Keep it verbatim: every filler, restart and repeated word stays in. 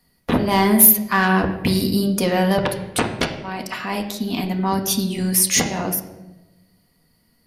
Plans are being developed to provide hiking and multi-use trails.